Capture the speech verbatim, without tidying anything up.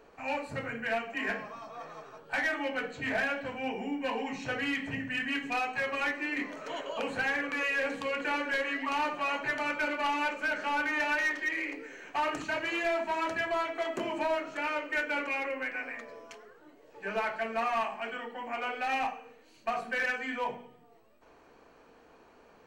और समझ में आती है। अगर वो बच्ची है तो वो हू बहू शबी थी बीबी फातिमा की। हुसैन ने ये सोचा मेरी माँ फातिमा दरबार से खाली आई थी, अब शबी फातिमा को कूफा और शाम के दरबारों में न ले। जज़ाकल्लाह अजरुकुम अल्लाह। बस मेरे अजीजों,